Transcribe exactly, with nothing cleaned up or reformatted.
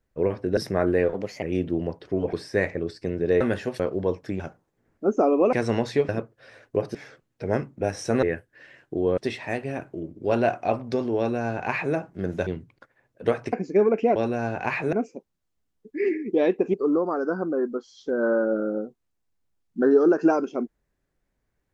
ورحت ده اسماعيليه وبورسعيد ومطروح والساحل واسكندريه لما شفت وبلطيها بس على بالك. كذا مصيف دهب. رحت. تمام بس انا ومفيش حاجه ولا افضل ولا احلى من دهب. رحت عشان كده بقول لك يعني ولا احلى. ناسها. يعني انت في تقول لهم على دهب ما يبقاش آه، ما يقول لك لا مش هم.